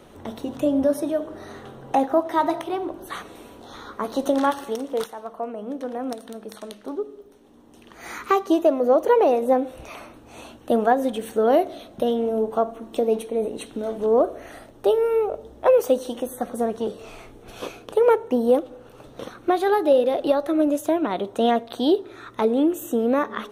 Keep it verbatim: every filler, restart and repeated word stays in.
Aqui tem doce de é cocada cremosa. Aqui tem muffin que eu estava comendo, né? Mas não quis comer tudo. Aqui temos outra mesa. Tem um vaso de flor. Tem o copo que eu dei de presente pro meu avô. Tem... eu não sei o que, que você está fazendo aqui. Tem uma pia, uma geladeira e olha o tamanho desse armário. Tem aqui, ali em cima, aqui.